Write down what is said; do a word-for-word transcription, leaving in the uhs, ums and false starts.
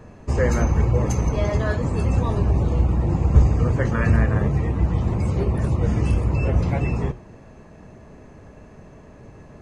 Same as before. Yeah, no, this, this one we can believe. It looks like nine nine nine. That's